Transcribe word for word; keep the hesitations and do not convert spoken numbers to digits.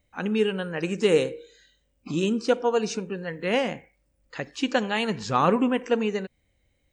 అని మీరు నన్ను అడిగితే ఏం చెప్పవలసి ఉంటుందంటే, ఖచ్చితంగా ఆయన జారుడు మెట్ల మీద